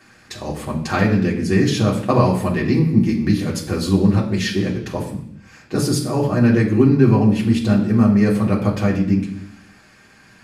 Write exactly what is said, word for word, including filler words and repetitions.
Auch von Teilen der Gesellschaft, aber auch von der Linken gegen mich als Person hat mich schwer getroffen. Das ist auch einer der Gründe, warum ich mich dann immer mehr von der Partei Die Linke